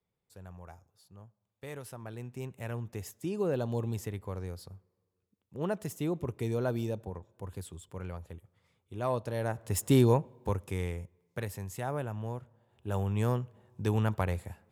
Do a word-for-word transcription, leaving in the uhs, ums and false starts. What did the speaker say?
enamorados, ¿no? Pero San Valentín era un testigo del amor misericordioso. Una testigo porque dio la vida por, por Jesús, por el Evangelio. Y la otra era testigo porque presenciaba el amor, la unión de una pareja.